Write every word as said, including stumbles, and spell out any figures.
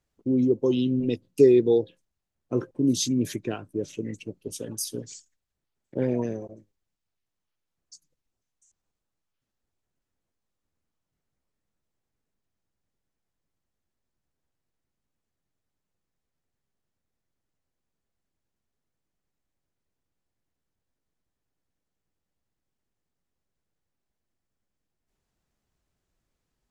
cui io poi immettevo alcuni significati, ecco, in un certo senso. Eh,